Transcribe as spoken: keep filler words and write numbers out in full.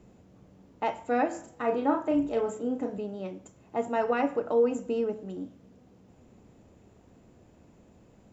at first I did not think it was inconvenient as my wife would always be with me